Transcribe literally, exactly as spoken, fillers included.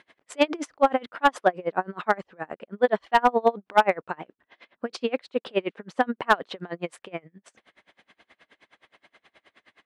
Sandy squatted cross-legged on the hearth-rug and lit a foul old briar pipe, which he extricated from some pouch among his skins.